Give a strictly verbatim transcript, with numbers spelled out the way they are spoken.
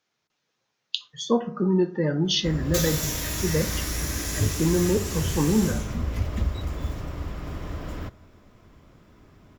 Le centre communautaire Michel-Labadie à Québec a été nommé en son honneur.